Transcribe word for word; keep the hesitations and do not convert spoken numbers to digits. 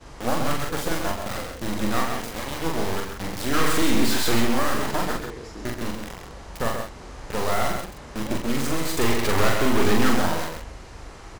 one hundred percent off. You do not have any reward and zero fees, so you learn one hundred percent. You can try the lab. You can easily stake directly within your wallet.